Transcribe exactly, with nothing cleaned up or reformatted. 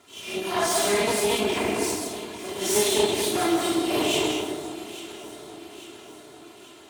She has serious injuries. The physician is running to the patient.